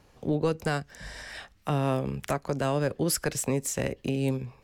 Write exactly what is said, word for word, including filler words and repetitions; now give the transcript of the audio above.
ugodna, tako da ove uskrsnice i